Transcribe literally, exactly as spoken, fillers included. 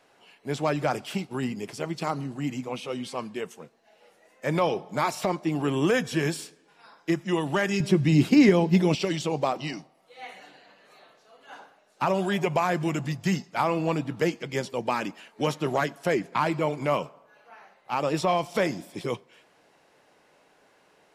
And that's why you got to keep reading it, because every time you read it, he's going to show you something different. And no, not something religious. If you're ready to be healed, he's going to show you something about you. I don't read the Bible to be deep. I don't want to debate against nobody. What's the right faith? I don't know. I don't, it's all faith. You know?